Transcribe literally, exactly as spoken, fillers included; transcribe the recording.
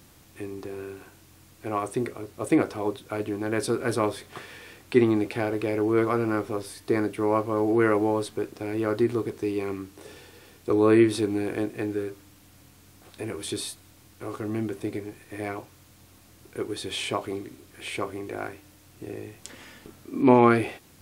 and uh, and I think I, I think I told Adrian that as as I was getting in the car to go to work. I don't know if I was down the drive or where I was, but uh, yeah, I did look at the um, the leaves and the and, and the and it was just, I can remember thinking how it was a shocking, a shocking day. Yeah, my